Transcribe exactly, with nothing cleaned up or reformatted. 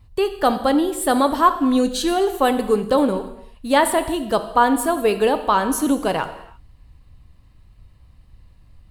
ती कंपनी समभाग mutual fund गुंतवणूक यासाठी गप्पांचं वेगळं पान सुरू करा.